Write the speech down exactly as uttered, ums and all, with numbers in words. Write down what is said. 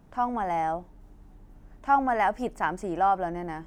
ท่องมาแล้วท่องมาแล้วผิด สามสี่ รอบแล้วเนี่ยนะ